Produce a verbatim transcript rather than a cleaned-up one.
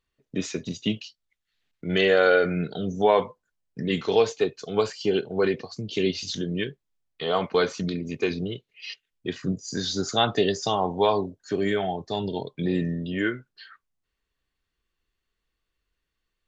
des statistiques, mais euh, on voit les grosses têtes, on voit ce qui, on voit les personnes qui réussissent le mieux. Et là, on pourrait cibler les États-Unis. Et faut- ce ce serait intéressant à voir ou curieux à entendre les lieux